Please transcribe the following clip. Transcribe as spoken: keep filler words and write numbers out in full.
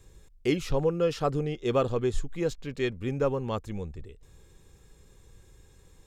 এই সমন্বয় সাধনই এবার হবে সুকিয়া স্ট্রিটের বৃন্দাবন মাতৃমন্দিরে